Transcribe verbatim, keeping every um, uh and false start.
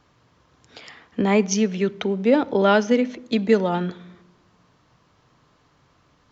найди в ютубе лазарев и билан